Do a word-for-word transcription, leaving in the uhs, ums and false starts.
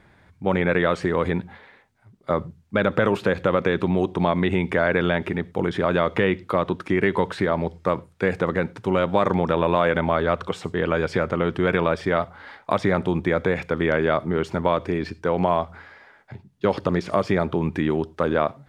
moniin eri asioihin. Meidän perustehtävät ei tule muuttumaan mihinkään edelleenkin, niin poliisi ajaa keikkaa, tutkii rikoksia, mutta tehtäväkenttä tulee varmuudella laajenemaan jatkossa vielä ja sieltä löytyy erilaisia asiantuntijatehtäviä ja myös ne vaatii sitten omaa johtamisasiantuntijuutta ja